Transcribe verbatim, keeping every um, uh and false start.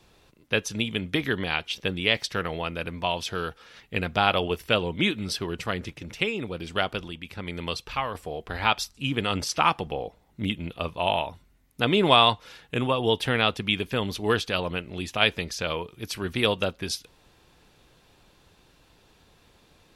That's an even bigger match than the external one that involves her in a battle with fellow mutants who are trying to contain what is rapidly becoming the most powerful, perhaps even unstoppable, mutant of all. Now, meanwhile, in what will turn out to be the film's worst element, at least I think so, it's revealed that this